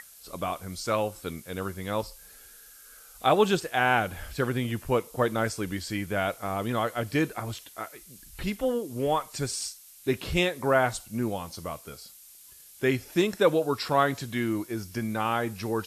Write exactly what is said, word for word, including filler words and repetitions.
about himself and, and everything else. I will just add to everything you put quite nicely, B C, that, um, you know, I, I did, I was, I, people want to, they can't grasp nuance about this. They think that what we're trying to do is deny George